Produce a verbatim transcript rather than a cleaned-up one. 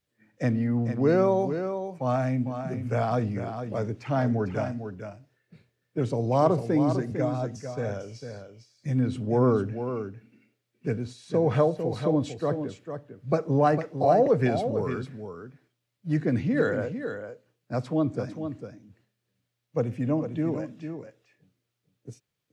And you and will, will find, find the value, value by the time, by we're, the time done. we're done. There's a lot There's of things, lot of that, things God that God says, says in His Word, in his word that is so helpful, so, helpful, so, instructive. so instructive. But like, but like all, of his, all word, of His Word, you can hear, you can it. hear it. That's one thing. That's one thing. But if you don't, but do, if you it, don't do it,